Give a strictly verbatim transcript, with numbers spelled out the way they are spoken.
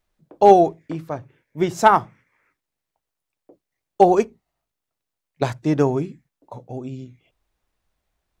O y phẩy. Vì sao? O x là tia đối của O y.